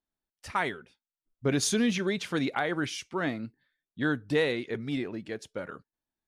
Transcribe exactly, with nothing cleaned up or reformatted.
tired. But as soon as you reach for the Irish Spring, your day immediately gets better.